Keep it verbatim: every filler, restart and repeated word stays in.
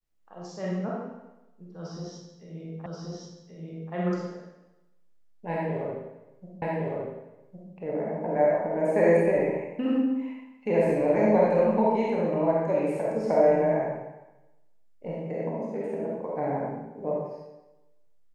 al centro. Entonces, eh, eh, hay mucha gente. Ah, qué bueno, qué bueno. Ojalá, ojalá se dé ese. Sí, así no reencuentro un poquito, uno actualiza, tú sabes, la, este, ¿cómo se dice? Las co- ah, los,